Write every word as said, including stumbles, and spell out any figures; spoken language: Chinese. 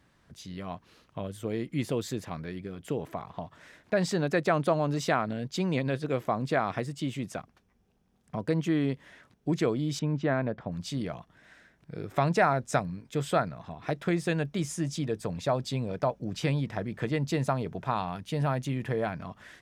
及哦哦所谓预售市场的一个做法哈、哦。但是呢，在这样状况之下呢，今年的这个房价还是继续涨。哦，根据五九一新建案的统计哦，呃，房价涨就算了哈，还推升了第四季的总销金额到五千亿台币，可见建商也不怕啊，建商还继续推案哦。